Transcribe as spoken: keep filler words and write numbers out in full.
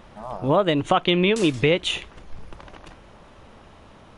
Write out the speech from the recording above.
Oh. Well then, fucking mute me, bitch.